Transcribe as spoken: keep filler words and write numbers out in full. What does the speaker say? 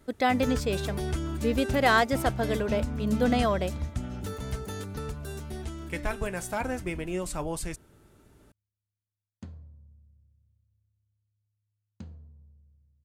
നൂറ്റാണ്ടിന് ശേഷം വിവിധ രാജസഭകളുടെ പിന്തുണയോടെ ¿Qué tal? Buenas tardes, bienvenidos a Voces.